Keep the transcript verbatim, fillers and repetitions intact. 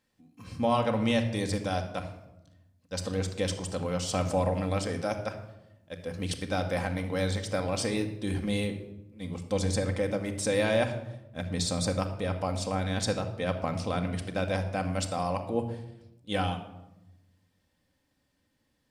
mä oon alkanut miettiä sitä, että tästä oli just keskustelu jossain foorumilla siitä, että, että, että miksi pitää tehdä niin kuin ensiksi tällaisia tyhmiä, niin kuin tosi selkeitä vitsejä ja että missä on setupia ja punchline ja setupia ja punchline, miksi pitää tehdä tämmöistä alkuun. Ja